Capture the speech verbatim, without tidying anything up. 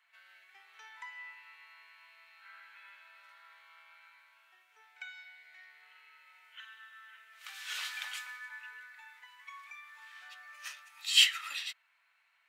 Julie.